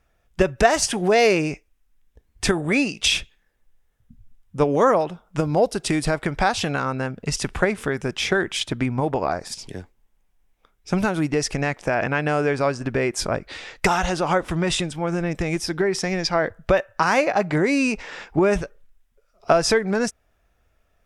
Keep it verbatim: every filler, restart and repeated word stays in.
The best way to reach the world, the multitudes, have compassion on them, is to pray for the church to be mobilized. Yeah. Sometimes we disconnect that. And I know there's always the debates like, God has a heart for missions more than anything. It's the greatest thing in his heart. But I agree with a certain minister.